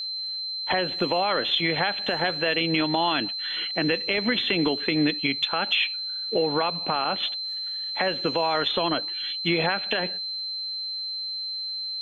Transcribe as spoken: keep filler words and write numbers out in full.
has the virus. You have to have that in your mind, and that every single thing that you touch or rub past has the virus on it. You have to